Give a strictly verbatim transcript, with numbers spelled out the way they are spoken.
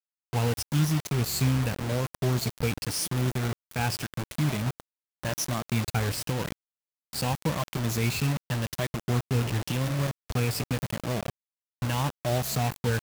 While it's easy to assume that more cores equate to smoother, faster computing, that's not the entire story. Software optimization and the type of workload you're dealing with play a significant role. Not all software